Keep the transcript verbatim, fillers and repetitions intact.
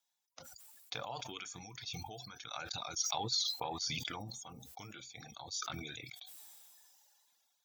Der Ort wurde vermutlich im Hochmittelalter als Ausbausiedlung von Gundelfingen aus angelegt.